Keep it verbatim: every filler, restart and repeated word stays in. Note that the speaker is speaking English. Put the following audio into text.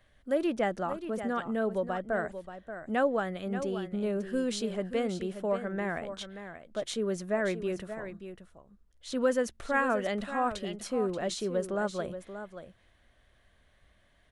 Lady Dedlock Lady was Dedlock not noble, was not by, birth. noble by birth. No one, indeed, no one, knew indeed, who she had been, before, been her marriage, before her marriage, but she was very, she beautiful. Was very beautiful. She was as proud, was as and, proud haughty, and haughty, too, as she was lovely. As she was lovely.